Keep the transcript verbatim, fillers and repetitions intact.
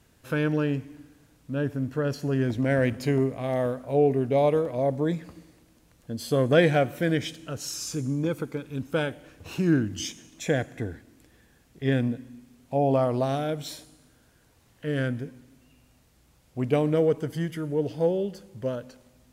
Family, Nathan Presley is married to our older daughter, Aubrey. And so they have finished a significant, in fact, huge chapter in all our lives. And we don't know what the future will hold, but